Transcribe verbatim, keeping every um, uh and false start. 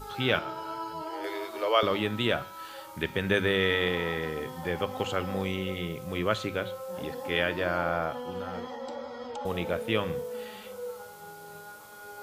Global hoy en día depende de, de dos cosas muy, muy básicas, y es que haya una comunicación